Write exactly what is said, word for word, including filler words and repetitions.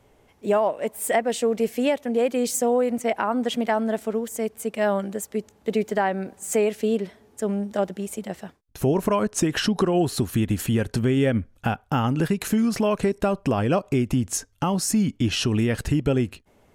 Ja, jetzt eben schon die vierte und jede ist so irgendwie anders mit anderen Voraussetzungen und das bedeutet einem sehr viel, um da dabei sein zu dürfen. Die Vorfreude ist schon gross auf ihre vierte W M. Eine ähnliche Gefühlslage hat auch Laila Editz. Auch sie ist schon leicht hibbelig.